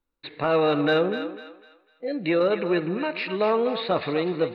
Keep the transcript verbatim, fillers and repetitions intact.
power known, endured with much long suffering the